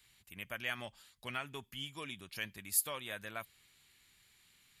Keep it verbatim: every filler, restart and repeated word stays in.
Ne parliamo con Aldo Pigoli, docente di storia della